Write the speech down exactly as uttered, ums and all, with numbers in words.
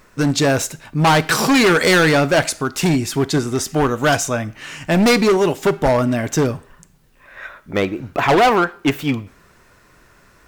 than just my clear area of expertise, which is the sport of wrestling, and maybe a little football in there too. Maybe. However, if you